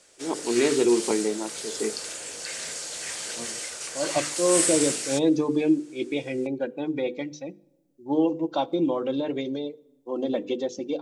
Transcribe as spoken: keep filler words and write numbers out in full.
ना, उन्हें ज़रूर पढ़ लेना अच्छे से। और अब तो क्या कहते हैं, जो भी हम एपीआई हैंडलिंग करते हैं बैकएंड से, वो वो काफ़ी मॉड्यूलर वे में होने लग गए, जैसे कि